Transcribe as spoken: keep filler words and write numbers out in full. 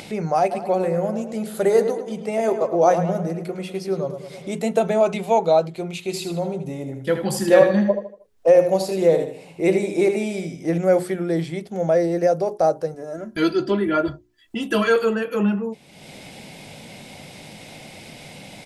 Tem Mike Corleone, tem Fredo e tem a, a irmã dele, que eu me esqueci o nome. E tem também o advogado, que eu me esqueci o nome dele. Que é o Que é Consigliere, né? o, é, o Consigliere. Ele, ele, ele não é o filho legítimo, mas ele é adotado, tá entendendo? Eu, eu tô ligado. Então, eu, eu, le- eu lembro